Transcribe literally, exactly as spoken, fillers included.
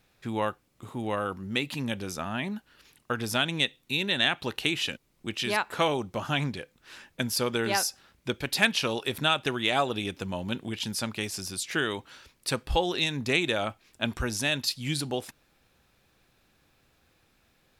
who are who are making a design are designing it in an application, which is yep. code behind it. And so there's yep. the potential, if not the reality at the moment, which in some cases is true, to pull in data and present usable things.